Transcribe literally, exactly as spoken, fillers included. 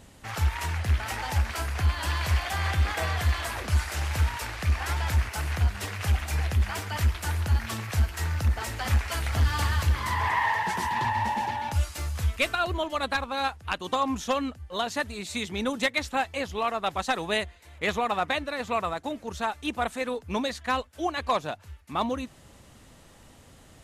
Què tal? Molt bona tarda a tothom. Són les set i sis minuts i aquesta és l'hora de passar-ho bé, és l'hora d'aprendre, és l'hora de concursar i per fer-ho només cal una cosa, memoritzar.